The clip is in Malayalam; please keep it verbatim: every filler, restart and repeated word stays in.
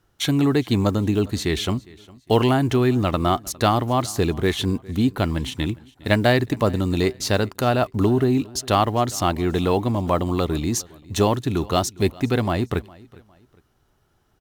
വർഷങ്ങളുടെ കിംവദന്തികൾക്ക് ശേഷം, ഒർലാൻഡോയിൽ നടന്ന സ്റ്റാർ വാർസ് സെലിബ്രേഷൻ വി കൺവെൻഷനിൽ രണ്ടായിരത്തി പതിനൊന്നിലെ ശരത്കാല ബ്ലൂ റേയിൽ സ്റ്റാർ വാർസ് സാഗയുടെ ലോകമെമ്പാടുമുള്ള റിലീസ് ജോർജ്ജ് ലൂക്കാസ് വ്യക്തിപരമായി പ്രഖ്യാപിച്ചു.